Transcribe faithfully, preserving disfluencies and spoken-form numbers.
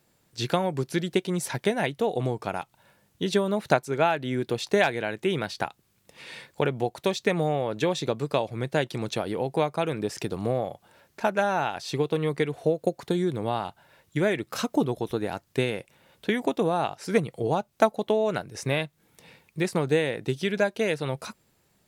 時間を物理的に割けないと思うから、以上のふたつが理由として挙げられていました。これ僕としても上司が部下を褒めたい気持ちはよくわかるんですけども、ただ仕事における報告というのはいわゆる過去のことであって、ということはすでに終わったことなんですね。ですのでできるだけその過